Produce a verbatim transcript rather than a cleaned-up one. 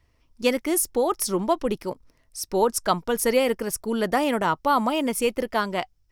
எனக்கு ஸ்போர்ட்ஸ் ரொம்ப பிடிக்கும். ஸ்போர்ட்ஸ் கம்பல்சரியா இருக்கிற ஸ்கூல்ல தான் என்னோட அப்பா அம்மா என்ன சேர்த்திருக்காங்க.